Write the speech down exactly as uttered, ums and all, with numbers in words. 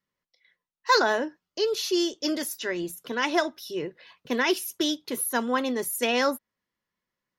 Hello, Inshi Industries. Can I help you? Can I speak to someone in the sales?